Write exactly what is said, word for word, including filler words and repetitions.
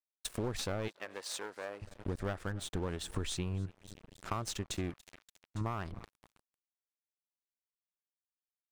foresight and this survey, with reference to what is foreseen, constitute mind.